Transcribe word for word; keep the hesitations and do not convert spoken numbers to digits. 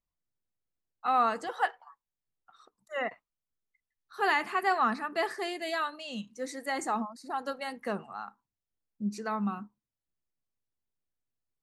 哦，就后对，后来他在网上被黑的要命，就是在小红书上都变梗了，你知道吗？